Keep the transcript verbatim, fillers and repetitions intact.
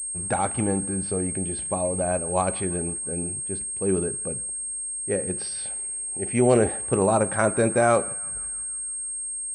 documented, so you can just follow that and watch it and, and just play with it. But yeah, it's, if you want to put a lot of content out,